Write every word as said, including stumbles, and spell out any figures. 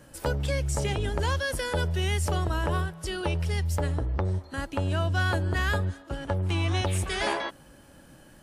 For kicks, yeah, your lover's an abyss for my heart to eclipse now. Might be over now, but I feel it still.